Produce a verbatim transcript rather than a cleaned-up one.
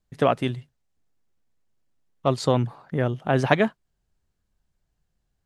تبعتيلي. خلصانة، يلا، عايز حاجة؟